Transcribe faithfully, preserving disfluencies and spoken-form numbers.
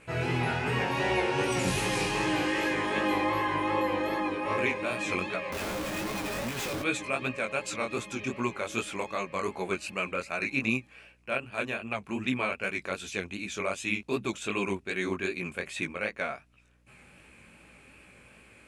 Berita selengkapnya. New South Wales telah mencatat seratus tujuh puluh kasus lokal baru covid sembilan belas hari ini dan hanya enam puluh lima dari kasus yang diisolasi untuk seluruh periode infeksi mereka.